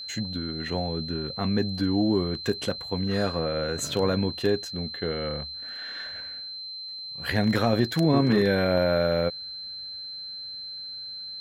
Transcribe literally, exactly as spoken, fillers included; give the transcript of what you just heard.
chute de genre de un mètre de haut, euh, tête la première euh, sur la moquette, donc euh, rien de grave et tout, hein, mais euh,